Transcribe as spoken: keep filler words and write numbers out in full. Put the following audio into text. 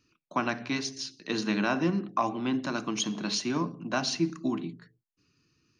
Quan aquests es degraden, augmenta la concentració d'àcid úric.